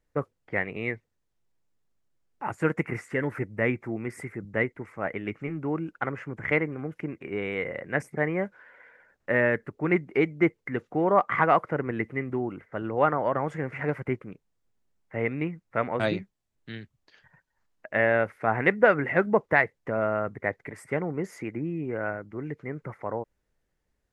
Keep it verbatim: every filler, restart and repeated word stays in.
بالظبط. يعني ايه، عصرت كريستيانو في بدايته وميسي في بدايته، فالاتنين دول انا مش متخيل ان ممكن إيه ناس تانية آه، تكون اد- ادت للكورة حاجة اكتر من الاتنين دول. فاللي هو انا انا واثق ان مفيش حاجة فاتتني. فاهمني، فاهم ايوه. قصدي. مم. آه، فهنبدأ بالحقبة بتاعت آه، بتاعت كريستيانو وميسي دي. آه، دول الاتنين طفرات.